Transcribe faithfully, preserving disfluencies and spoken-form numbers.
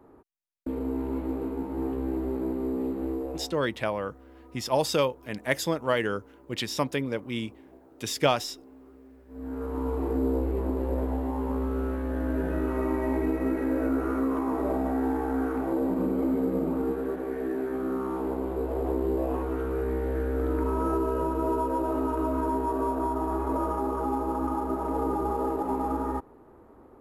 Storyteller. He's also an excellent writer, which is something that we discuss.